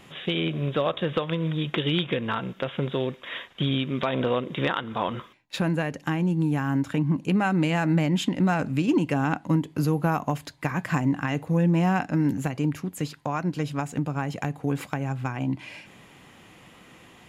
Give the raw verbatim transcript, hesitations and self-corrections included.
Sorte Sauvigny Gris genannt. Das sind so die Weinsorten, die wir anbauen. Schon seit einigen Jahren trinken immer mehr Menschen immer weniger und sogar oft gar keinen Alkohol mehr. Seitdem tut sich ordentlich was im Bereich alkoholfreier Wein.